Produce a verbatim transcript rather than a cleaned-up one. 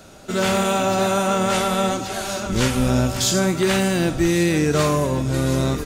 ببخش اگه بیراه